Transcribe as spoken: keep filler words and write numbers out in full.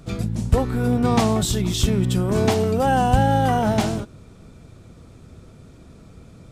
僕の主義主張は